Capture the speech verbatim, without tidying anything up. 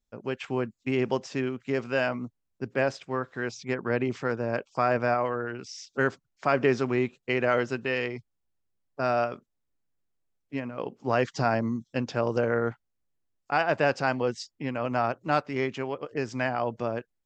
which would be able to give them the best workers to get ready for that five hours or five days a week, eight hours a day, uh, you know, lifetime until they're, I, at that time was, you know, not, not the age it is now, but